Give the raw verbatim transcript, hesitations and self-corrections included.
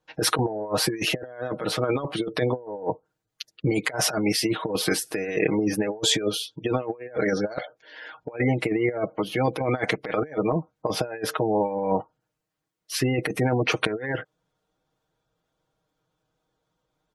Es como si dijera una persona, no, pues yo tengo mi casa, mis hijos, este, mis negocios, yo no me voy a arriesgar. O alguien que diga, pues yo no tengo nada que perder, ¿no? O sea, es como, sí, que tiene mucho que ver.